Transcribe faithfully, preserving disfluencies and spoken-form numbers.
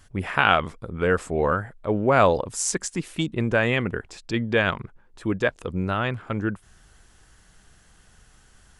We have, therefore, a well of sixty feet in diameter to dig down to a depth of nine hundred